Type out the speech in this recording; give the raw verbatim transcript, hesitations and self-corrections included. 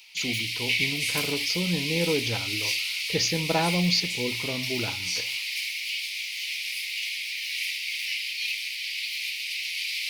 subito in un carrozzone nero e giallo che sembrava un sepolcro ambulante.